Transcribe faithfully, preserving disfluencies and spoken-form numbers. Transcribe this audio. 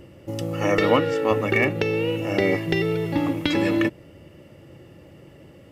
Hi everyone, it's Martin again. Uh,